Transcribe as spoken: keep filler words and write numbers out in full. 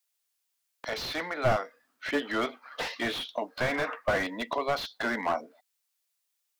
A similar figure is obtained by Nicholas Grimal.